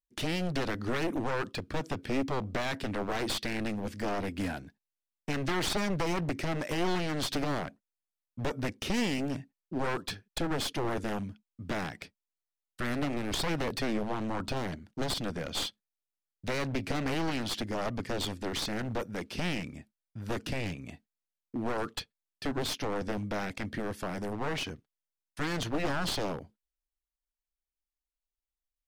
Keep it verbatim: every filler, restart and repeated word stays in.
King did a great work to put the people back into right standing with God again. In their sin, they had become aliens to God. But the king worked to restore them back. Friend, I'm going to say that to you one more time. Listen to this. They had become aliens to God because of their sin, but the king, the king, worked to restore them back and purify their worship. Friends, we also